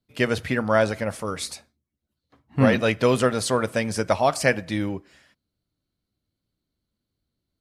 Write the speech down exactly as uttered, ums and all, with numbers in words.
give us Peter Mrazek in a first. Hmm. Right? Like those are the sort of things that the Hawks had to do